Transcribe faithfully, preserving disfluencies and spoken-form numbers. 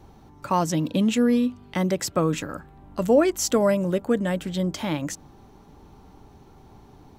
causing injury and exposure. Avoid storing liquid nitrogen tanks